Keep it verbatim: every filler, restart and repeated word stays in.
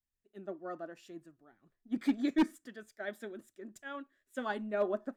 in the world that are shades of brown you could use to describe someone's skin tone, so I know what the